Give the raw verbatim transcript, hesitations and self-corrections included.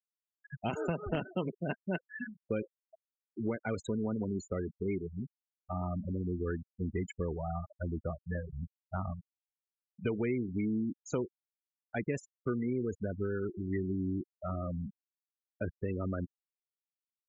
But when I was twenty-one when we started dating, um, and then we were engaged for a while, and we got married. Um, the way we, so I guess for me, it was never really um, a thing on my